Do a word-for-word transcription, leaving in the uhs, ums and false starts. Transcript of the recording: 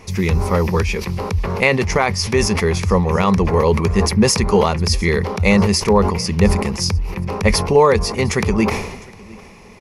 and fire worship, and attracts visitors from around the world with its mystical atmosphere and historical significance. Explore its intricately